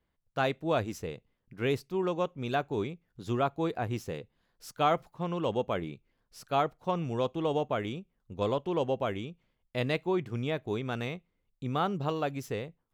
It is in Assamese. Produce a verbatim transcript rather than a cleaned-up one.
টাইপো আহিছে, ড্ৰেছটোৰ লগত মিলাকৈ যোৰাকৈ আহিছে, স্কাৰ্ফখনো ল'ব পাৰি, স্কাৰ্ফখন মূৰতো ল'ব পাৰি, গলটো ল'ব পাৰি, এনেকৈ ধুনীয়াকৈ মানে ইমান ভাল লাগিছে